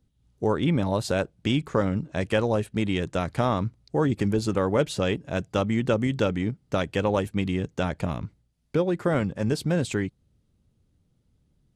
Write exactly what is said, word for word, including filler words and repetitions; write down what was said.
or email us at b crone at get a life media dot com, or you can visit our website at w w w dot get a life media dot com. Billy Crone and this ministry